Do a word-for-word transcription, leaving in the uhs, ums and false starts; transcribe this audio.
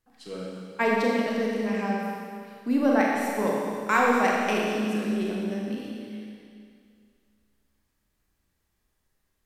I genuinely don't think I have. We were like spot. I was like eight kilos of meat under me.